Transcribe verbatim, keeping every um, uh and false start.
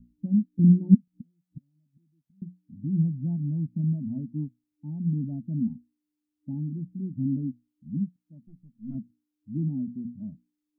सन् उन्नाइस दुई हजार नौसम्म भएको आम निर्वाचनमा कांग्रेसले झण्डै बीस प्रतिशत मत गुमाएको छ।